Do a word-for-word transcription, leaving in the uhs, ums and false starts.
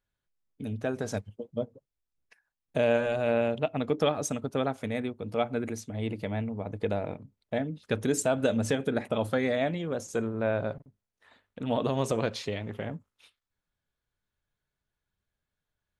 من ثالثه سنه. آه لا، انا كنت رايح اصلا، انا كنت بلعب في نادي، وكنت رايح نادي الاسماعيلي كمان، وبعد كده فاهم كنت لسه هبدا مسيرتي الاحترافيه يعني، بس ال- الموضوع ما ظبطش يعني، فاهم.